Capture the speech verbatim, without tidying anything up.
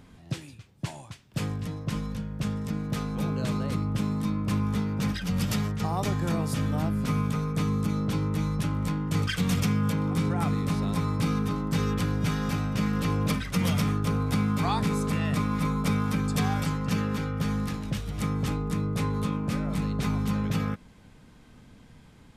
three, four. Going to L A. All the girls love you. I'm proud of you, son. Look, rock is dead. Guitars are dead. Where are they now?